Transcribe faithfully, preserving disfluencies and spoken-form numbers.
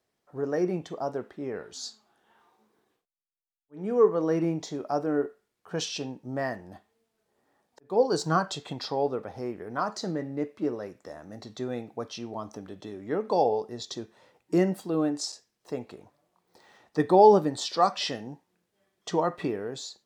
relating to other peers. When you are relating to other Christian men, the goal is not to control their behavior, not to manipulate them into doing what you want them to do. Your goal is to influence thinking. The goal of instruction to our peers